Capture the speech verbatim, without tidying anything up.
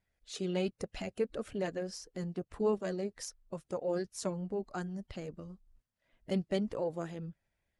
She laid the packet of letters and the poor relics of the old songbook on the table, and bent over him.